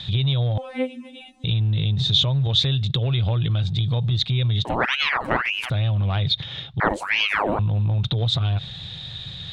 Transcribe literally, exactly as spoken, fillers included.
igen i år. En, en sæson, hvor selv de dårlige hold, jamen, altså, de kan godt blive skære med de store, der er undervejs. Nogle, nogle store sejre.